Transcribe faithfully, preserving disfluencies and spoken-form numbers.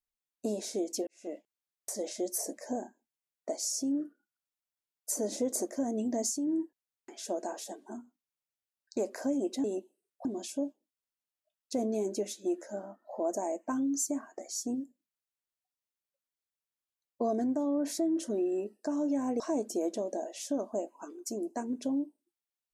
意识就是此时此刻的心，此时此刻您的心感受到什么？也可以这么说，正念就是一颗活在当下的心。我们都身处于高压力、快节奏的社会环境当中，